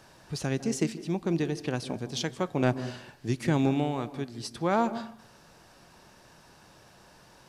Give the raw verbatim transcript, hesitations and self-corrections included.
peut s'arrêter, c'est effectivement comme des respirations. En fait, à chaque fois qu'on a vécu un moment un peu de l'histoire,